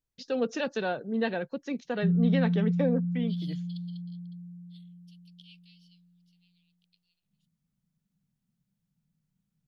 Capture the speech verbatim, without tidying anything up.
人もチラチラ見ながらこっちに来たら逃げなきゃみたいな雰囲気です。